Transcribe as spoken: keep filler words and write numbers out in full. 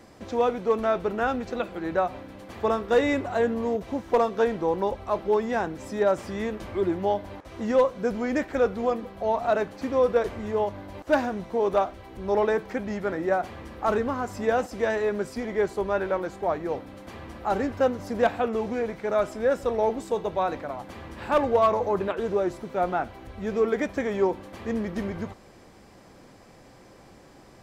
jawaabi doonaa barnaamij la xidhiidha falanqayn aynu ku falanqayn doono aqoon-yahan siyaasiyiin culimo iyo dadweyne kala duwan oo aragtidooda iyo fahamkooda nololeed ka dhiibanaya arrimaha siyaasiga ah ee masiiriga ee Soomaaliland la isku hayo arrintan sidee xal loogu heli karaa sidee se loogu soo dabaali karaa xal waaro oo dhinacyadu ay isku fahmaan iyadoo laga tagayo in midi midi